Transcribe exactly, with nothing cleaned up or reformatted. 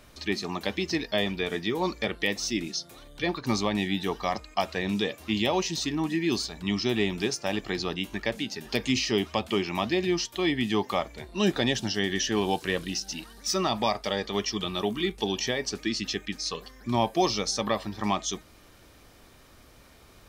Встретил накопитель эй эм ди Radeon эр пять Series, прям как название видеокарт от эй эм ди. И я очень сильно удивился, неужели эй эм ди стали производить накопитель, так еще и под той же моделью, что и видеокарты. Ну и конечно же решил его приобрести. Цена бартера этого чуда на рубли получается тысяча пятьсот. Ну а позже, собрав информацию